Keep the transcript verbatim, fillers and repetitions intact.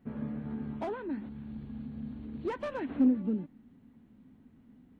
Olamaz. Yapamazsınız bunu.